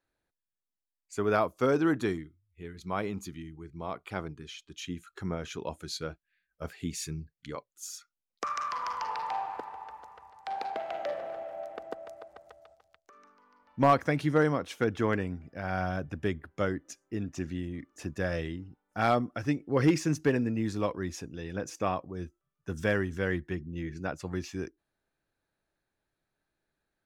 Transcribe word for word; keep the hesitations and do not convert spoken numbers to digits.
So without further ado, here is my interview with Mark Cavendish, the Chief Commercial Officer of Heeson Yachts. Mark, thank you very much for joining uh, the Big Boat interview today. Um, I think, well, Heeson's been in the news a lot recently, and let's start with the very, very big news, and that's obviously that